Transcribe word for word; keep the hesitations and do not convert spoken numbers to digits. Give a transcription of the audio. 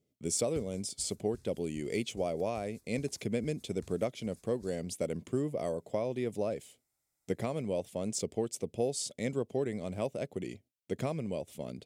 The Sutherlands support W H Y Y and its commitment to the production of programs that improve our quality of life. The Commonwealth Fund supports the Pulse and reporting on health equity. The Commonwealth Fund,